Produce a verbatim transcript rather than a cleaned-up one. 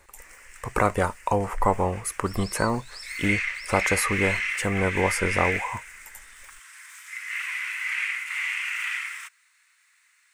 Poprawia ołówkową spódnicę i zaczesuje ciemne włosy za ucho.